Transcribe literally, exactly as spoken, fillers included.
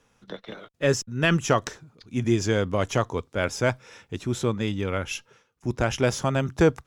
érdekel. Ez nem csak idézőjelben a csakot persze, egy huszonnégy órás futás lesz, hanem több